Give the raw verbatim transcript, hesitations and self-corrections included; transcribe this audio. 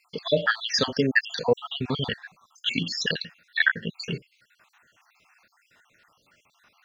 It might not be something that's totally minor, she said arrogantly.